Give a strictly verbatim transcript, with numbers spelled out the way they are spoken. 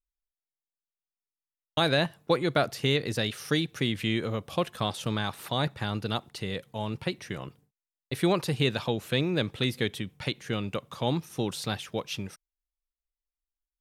Hi there, what you're about to hear is a free preview of a podcast from our five pounds and up tier on Patreon. If you want to hear the whole thing, then please go to patreon.com forward slash watching.